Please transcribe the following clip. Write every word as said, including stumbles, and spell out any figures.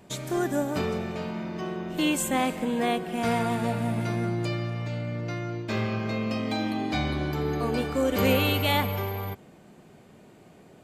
Tudod, hiszek neked. Amikor vége